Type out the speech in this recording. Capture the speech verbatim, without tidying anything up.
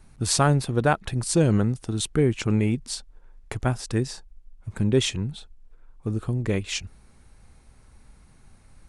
The science of adapting sermons to the spiritual needs, capacities, and conditions of the congregation.